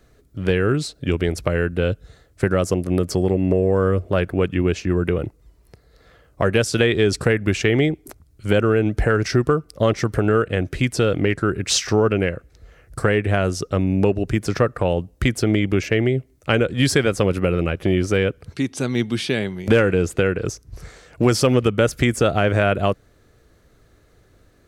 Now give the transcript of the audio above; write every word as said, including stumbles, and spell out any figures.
theirs, you'll be inspired to figure out something that's a little more like what you wish you were doing. Our guest today is Craig Buscemi, veteran paratrooper, entrepreneur, and pizza maker extraordinaire. Craig has a mobile pizza truck called Pizza Me Buscemi. I know you say that so much better than I. Can you say it? Pizza Me Buscemi. There it is. There it is. With some of the best pizza I've had out.